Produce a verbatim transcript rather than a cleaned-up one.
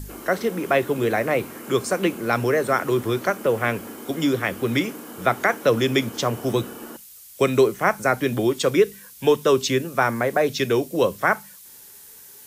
Các thiết bị bay không người lái này được xác định là mối đe dọa đối với các tàu hàng cũng như Hải quân Mỹ và các tàu liên minh trong khu vực. Quân đội Pháp ra tuyên bố cho biết một tàu chiến và máy bay chiến đấu của Pháp